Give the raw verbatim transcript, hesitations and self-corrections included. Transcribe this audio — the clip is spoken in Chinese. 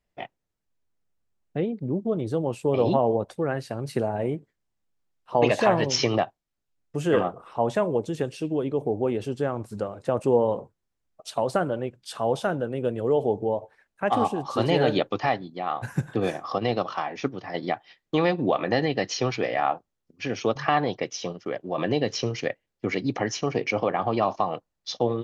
哎，如果你这么说的哎，话，我突然想起来，好那个汤是像清的，不是，是吗？好像我之前吃过一个火锅也是这样子的，叫做潮汕的那个潮汕的那个牛肉火锅，它就啊，是和那个直接也不太一样，对，和那个还是不太一样，因为我们的那个清水呀，不是说它那个清水，我们那个清水就是一盆儿清水之后，然后要放葱，